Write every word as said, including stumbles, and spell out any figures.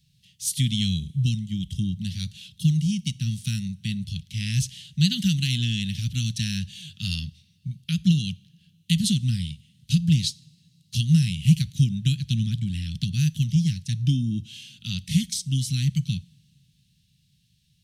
Studio บน YouTube นะครับคนที่ติดตามฟังเป็นพอดแคสต์ไม่ต้องทำอะไรเลยนะครับเราจะอัปโหลดเอพิโซดใหม่ Publish ของใหม่ให้กับคุณโดยอัตโนมัติอยู่แล้วแต่ว่าคนที่อยากจะดูเท็กซ์ดูสไลด์ประกอบ